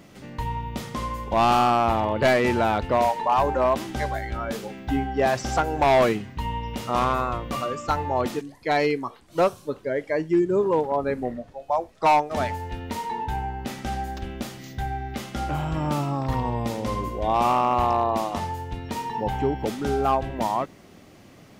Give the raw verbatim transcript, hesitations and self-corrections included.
Wow, đây là con báo đốm các bạn ơi, một chuyên gia săn mồi. À, có thể săn mồi trên cây, mặt đất và kể cả dưới nước luôn. Ở đây một một con báo con các bạn. Oh, wow, một chú khủng long mỏ